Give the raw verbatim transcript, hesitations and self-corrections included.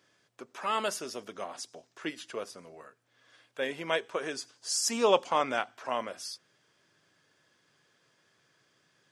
the promises of the gospel preached to us in the Word, that he might put his seal upon that promise.